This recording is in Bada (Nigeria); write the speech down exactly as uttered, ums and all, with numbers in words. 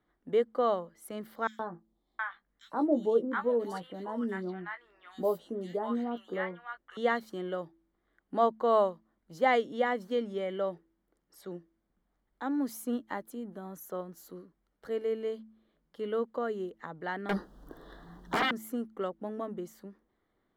Beko seng fra, amo ibo nasional ninho mo fio janyuak lo iafin lo, moko viai iavieliye lo su. Amusi ati danson su trelele kiloko ye ablano. Amusi klo kpongpong besu.